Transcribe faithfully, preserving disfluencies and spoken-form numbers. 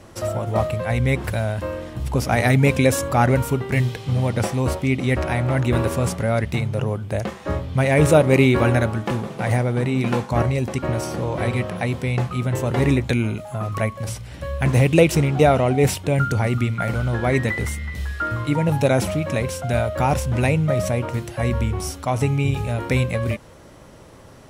for walking. I make, uh, of course, I, I make less carbon footprint, move at a slow speed, yet I am not given the first priority in the road there. My eyes are very vulnerable too. I have a very low corneal thickness, so I get eye pain even for very little uh, brightness. And the headlights in India are always turned to high beam. I don't know why that is. Even if there are street lights, the cars blind my sight with high beams, causing me uh, pain every day.